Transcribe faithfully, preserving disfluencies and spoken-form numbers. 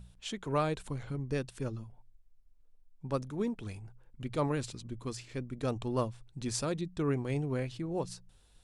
She cried for her bedfellow. But Gwynplaine, become restless because he had begun to laugh, decided to remain where he was.